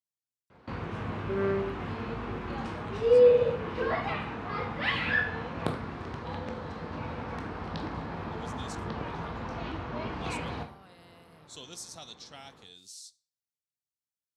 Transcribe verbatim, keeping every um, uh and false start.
So this is how the track is.